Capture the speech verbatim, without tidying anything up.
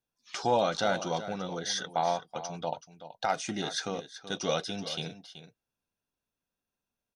托尔站主要功能为始发和中道，大区列车则主要经停。